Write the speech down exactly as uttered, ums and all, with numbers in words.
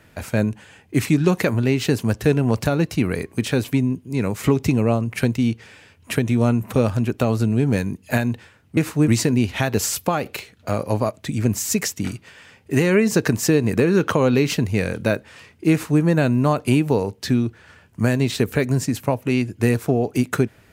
And if you look at Malaysia's maternal mortality rate, which has been, you know, floating around twenty, twenty-one per one hundred thousand women, and if we recently had a spike uh, of up to even sixty, there is a concern here. There is a correlation here that if women are not able to manage their pregnancies properly, therefore it could